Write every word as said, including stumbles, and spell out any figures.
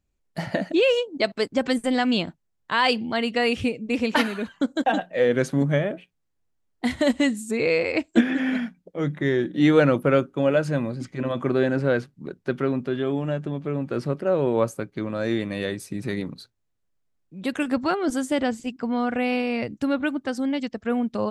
Y ya, pe- ya pensé en la mía. Ay, marica, dije, dije el género. ¿Eres mujer? Sí. Ok, y bueno, pero ¿cómo lo hacemos? Es que no me acuerdo bien esa vez. ¿Te pregunto yo una, tú me preguntas otra o hasta que uno adivine y ahí sí seguimos? Yo creo que podemos hacer así como re... Tú me preguntas una, yo te pregunto